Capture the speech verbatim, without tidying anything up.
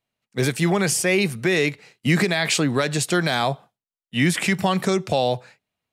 is if you want to save big, you can actually register now, use coupon code Paul,